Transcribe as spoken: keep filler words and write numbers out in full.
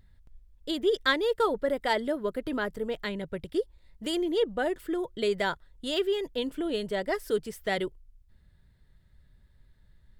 ఇది అనేక ఉపరకాల్లో ఒకటి మాత్రమే అయినప్పటికీ, దీనిని బర్డ్ ఫ్లూ లేదా ఏవియన్ ఇన్ఫ్లుఎంజాగా సూచిస్తారు.